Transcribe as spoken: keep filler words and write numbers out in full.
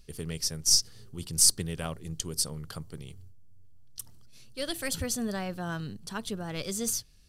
if it makes sense, we can spin it out into its own company. You're the first person that I've um, talked to about it. Is this